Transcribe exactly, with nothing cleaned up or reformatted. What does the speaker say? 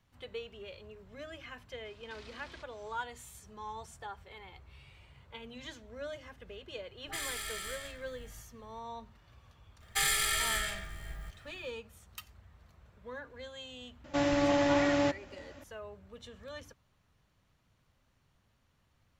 to baby it, and you really have to, you know, you have to put a lot of small stuff in it, and you just really have to baby it. Even like the really, really small uh, twigs weren't really very good, so which was really surprising.